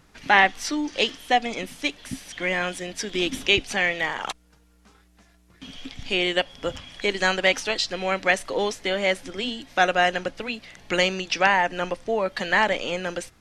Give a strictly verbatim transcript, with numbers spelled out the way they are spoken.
five, two, eight, seven, and six. Grounds into the escape turn now. Headed up the headed down the back stretch. Number one, Nebraska Old still has the lead, followed by number three, Blame Me Drive, number four, Kanata, and number